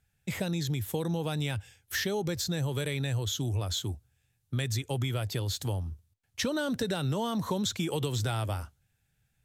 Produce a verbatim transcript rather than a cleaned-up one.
Mechanizmy formovania všeobecného verejného súhlasu medzi obyvateľstvom. Čo nám teda Noam Chomsky odovzdáva?